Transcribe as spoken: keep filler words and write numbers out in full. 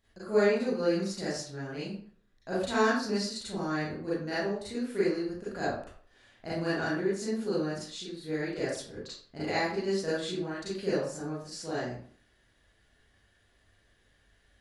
According to William's testimony, of times Missus Twine would meddle too freely with the cup, and when under its influence she was very desperate, and acted as though she wanted to kill some of the slave.